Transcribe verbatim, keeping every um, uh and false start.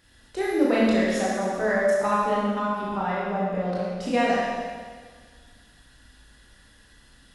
During the winter, several birds often occupy one building together.